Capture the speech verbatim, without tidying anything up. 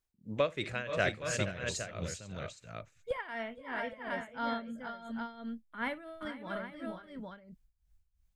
Buffy contact Buffy similar, similar, similar stuff. Yeah, yeah, yeah. It does. Um, um, um, I really wanted, I really wanted.